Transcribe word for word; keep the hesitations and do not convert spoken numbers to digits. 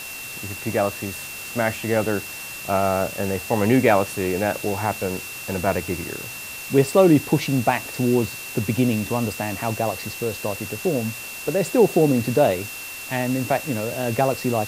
the two galaxies smash together uh, and they form a new galaxy, and that will happen in about a gigayear. We're slowly pushing back towards the beginning to understand how galaxies first started to form, but they're still forming today. And in fact, you know, a galaxy like